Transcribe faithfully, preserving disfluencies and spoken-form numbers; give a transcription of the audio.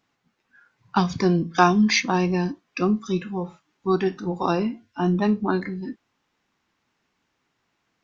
Auf dem Braunschweiger Domfriedhof wurde Duroy ein Denkmal gesetzt.